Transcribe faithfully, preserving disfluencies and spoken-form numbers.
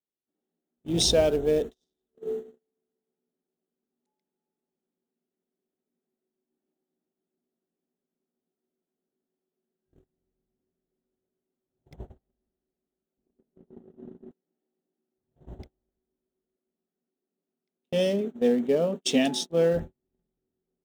use out of it. Okay, there we go. Chancellor.